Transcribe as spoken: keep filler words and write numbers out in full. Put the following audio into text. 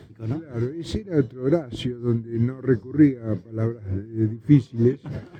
¿no? Claro, ese era otro Horacio, donde no recurría a palabras eh, difíciles,